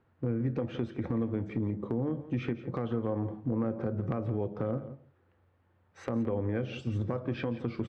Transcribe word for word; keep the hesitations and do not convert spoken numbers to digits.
Witam wszystkich na nowym filmiku. Dzisiaj pokażę Wam monetę dwa złote Sandomierz z dwa tysiące szóstego